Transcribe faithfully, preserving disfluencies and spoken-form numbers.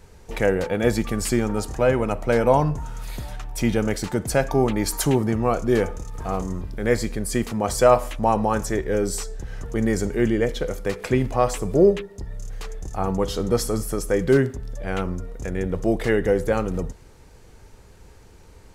carrier. And as you can see on this play, when I play it on, T J makes a good tackle, and there's two of them right there. Um, and as you can see for myself, my mindset is when there's an early latcher, if they clean past the ball, um, which in this instance they do, um, and then the ball carrier goes down and the